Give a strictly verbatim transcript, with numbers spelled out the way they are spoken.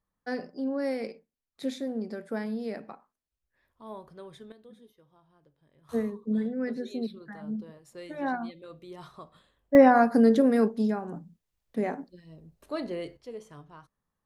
嗯，因为这是你的专业吧？哦，可能我身边都是学画画的朋友，对，可能因为都是这是你的艺术的，专业。对，所以就是你对呀，也没有必要。对呀，可能就没有必要嘛。对呀。对，不过你觉得这个想法